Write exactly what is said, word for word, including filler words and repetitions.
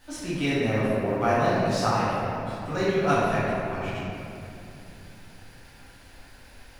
Let's begin, therefore, by laying aside forms, for they do not affect your question.